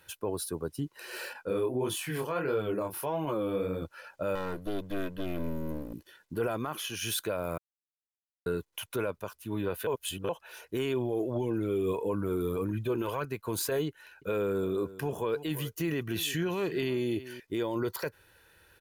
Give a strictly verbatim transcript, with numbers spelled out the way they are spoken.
sport ostéopathie, euh, où on suivra le, l'enfant euh, euh, de, de, de, de la marche jusqu'à euh, toute la partie où il va faire sport, et où, où on, le, on, le, on lui donnera des conseils euh, pour euh, éviter les blessures, et, et on le traite